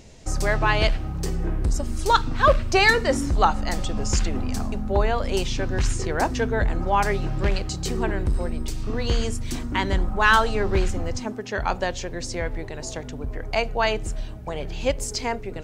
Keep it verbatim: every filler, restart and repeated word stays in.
Swear by it. There's a fluff. How dare this fluff enter the studio? You boil a sugar syrup, sugar and water, you bring it to two hundred forty degrees, and then while you're raising the temperature of that sugar syrup, you're gonna start to whip your egg whites. When it hits temp, you're gonna